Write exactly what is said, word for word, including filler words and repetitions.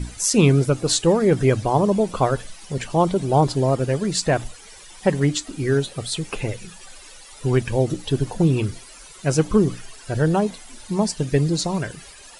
It seems that the story of the abominable cart, which haunted Launcelot at every step, had reached the ears of Sir Kay, who had told it to the Queen, as a proof that her knight must have been dishonored.